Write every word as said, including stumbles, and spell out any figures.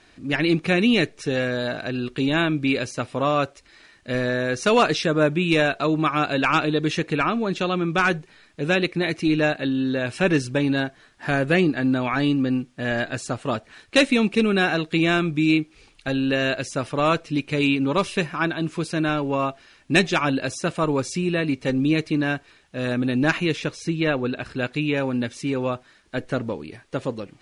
يعني إمكانية القيام بالسفرات سواء الشبابية أو مع العائلة بشكل عام، وإن شاء الله من بعد ذلك نأتي إلى الفرز بين هذين النوعين من السفرات. كيف يمكننا القيام بالسفرات لكي نرفه عن أنفسنا ونجعل السفر وسيلة لتنميتنا من الناحية الشخصية والأخلاقية والنفسية والتربوية؟ تفضلوا.